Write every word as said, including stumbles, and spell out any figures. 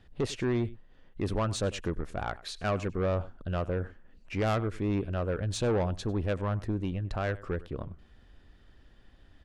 History is one such group of facts, algebra another, geography another, and so on, till we have run through the entire curriculum.